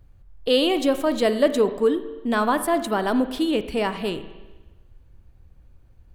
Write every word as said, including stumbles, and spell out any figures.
Eyjafjallajökull नावाचा ज्वालामुखी येथे आहे.